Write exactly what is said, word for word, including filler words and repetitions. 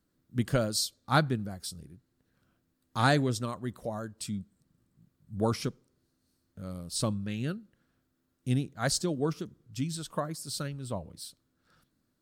because I've been vaccinated. I was not required to worship uh, some man. Any, I still worship Jesus Christ the same as always.